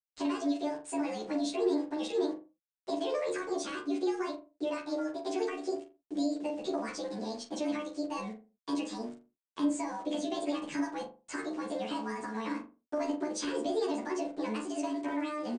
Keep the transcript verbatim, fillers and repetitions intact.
I imagine you feel similarly when you're streaming, when you're streaming. If there's nobody talking in chat, you feel like you're not able, it, it's really hard to keep the, the, the people watching engaged. It's really hard to keep them entertained. And so, because you basically have to come up with talking points in your head while it's all going on. But when the, when the chat is busy and there's a bunch of, you know, messages getting thrown around and